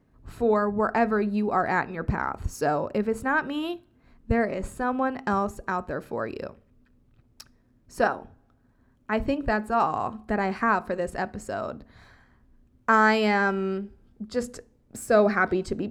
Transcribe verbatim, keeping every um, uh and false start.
for wherever you are at in your path. So if it's not me, there is someone else out there for you. So I think that's all that I have for this episode. I am just so happy to be